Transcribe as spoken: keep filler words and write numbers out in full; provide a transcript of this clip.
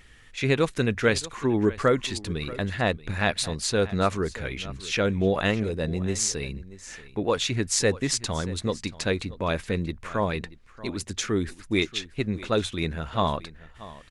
She had often addressed cruel reproaches to me and had, perhaps on certain other occasions, shown more anger than in this scene. But what she had said this time was not dictated by offended pride. It was the truth which, hidden closely in her heart,